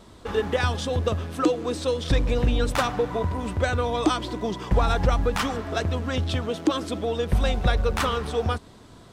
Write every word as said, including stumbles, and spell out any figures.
Down shoulder flow is so sickenly unstoppable. Bruce Banner all obstacles while I drop a jewel like the rich irresponsible, inflamed like a tonsil. My